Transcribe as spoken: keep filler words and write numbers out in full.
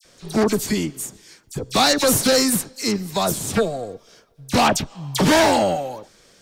good things. The Bible says in verse four, but God